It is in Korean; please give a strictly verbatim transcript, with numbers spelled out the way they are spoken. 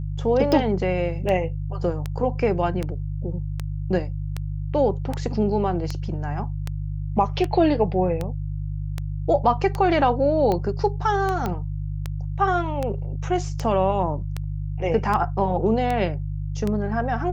보통 저희는 이제 네. 맞아요. 그렇게 많이 먹고. 네. 또 혹시 궁금한 레시피 있나요? 마켓컬리가 뭐예요? 어, 마켓컬리라고 그 쿠팡, 쿠팡 프레스처럼 그 네. 다, 어, 오늘 주문을 하면 한